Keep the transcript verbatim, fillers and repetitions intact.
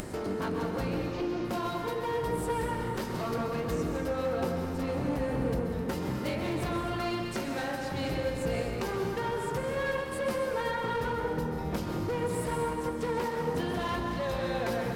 I'm waiting for an answer or a whisper or a tune. There's only too much music from the spirits in my heart. There's songs of dance and laughter